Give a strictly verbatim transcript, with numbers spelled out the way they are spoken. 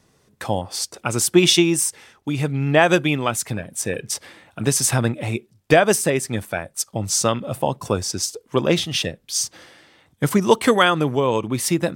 cost. As a species, we have never been less connected, and this is having a devastating effect on some of our closest relationships. If we look around the world, we see that